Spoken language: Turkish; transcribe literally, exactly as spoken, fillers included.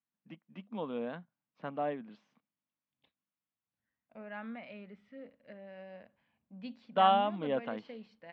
Dik dik mi oluyor ya? Sen daha iyi bilirsin. Öğrenme eğrisi e, dik Dağ denmiyor mı da böyle yatay? şey işte.